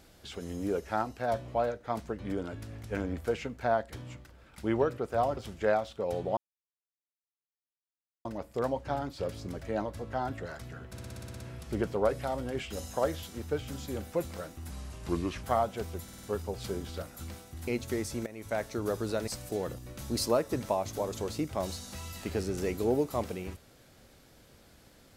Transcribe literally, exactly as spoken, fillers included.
So when you need a compact, quiet comfort unit in an efficient package, we worked with Alex of Jasco along with Thermal Concepts, the mechanical contractor, to get the right combination of price, efficiency, and footprint for this project at Brickell City Center. H V A C manufacturer representing Florida. We selected Bosch Water Source Heat Pumps because it is a global company